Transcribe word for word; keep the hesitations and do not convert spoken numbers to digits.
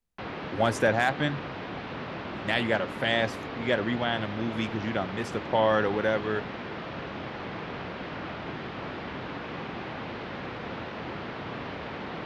Once that happened, now you got to fast, you got to rewind the movie because you done missed a part or whatever.